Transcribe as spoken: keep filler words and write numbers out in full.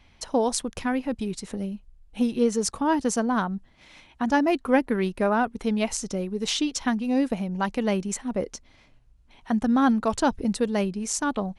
The horse would carry her beautifully. He is as quiet as a lamb, and I made Gregory go out with him yesterday with a sheet hanging over him like a lady's habit, and the man got up into a lady's saddle.